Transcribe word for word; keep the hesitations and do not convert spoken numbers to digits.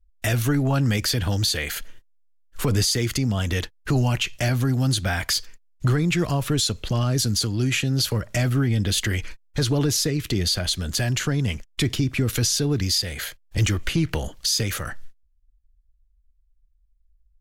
everyone makes it home safe. For the safety-minded who watch everyone's backs, Grainger offers supplies and solutions for every industry, as well as safety assessments and training to keep your facilities safe and your people safer.